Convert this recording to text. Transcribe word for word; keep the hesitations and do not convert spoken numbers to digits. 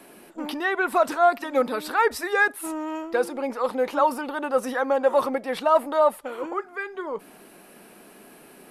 Ein Knebelvertrag, den unterschreibst du jetzt. Da ist übrigens auch eine Klausel drin, dass ich einmal in der Woche mit dir schlafen darf. Und wenn du